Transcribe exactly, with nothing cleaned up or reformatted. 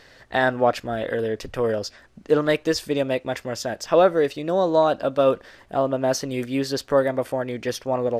and watch my earlier tutorials. It'll make this video make much more sense. However, if you know a lot about L M M S and you've used this program before and you just want a little